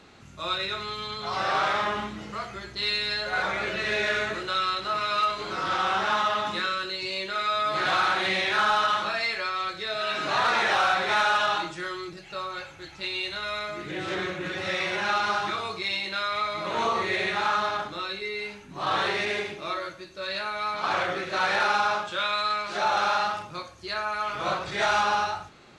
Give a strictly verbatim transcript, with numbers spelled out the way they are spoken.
Ayam Prakritir Gunanam Jnanena Vairagya Vijrumbhitena Yogena Mayi Arpitaya Cha Bhaktya